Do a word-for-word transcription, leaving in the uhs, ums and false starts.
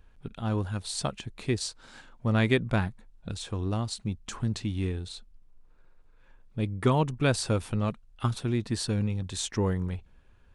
but I will have such a kiss when I get back as shall last me twenty years. May God bless her for not utterly disowning and destroying me.